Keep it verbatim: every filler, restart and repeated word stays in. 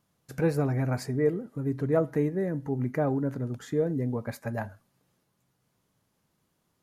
Després de la Guerra Civil, l'editorial Teide en publicà una traducció en llengua castellana.